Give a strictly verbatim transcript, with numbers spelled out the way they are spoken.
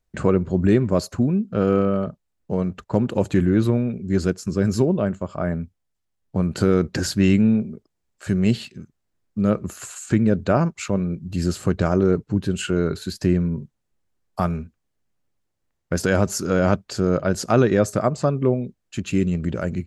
vor dem Problem, was tun, äh, und kommt auf die Lösung, wir setzen seinen Sohn einfach ein. Und äh, deswegen, für mich, ne, fing ja da schon dieses feudale putinsche System an. Weißt du, er, hat's, er hat äh, als allererste Amtshandlung Tschetschenien wieder einge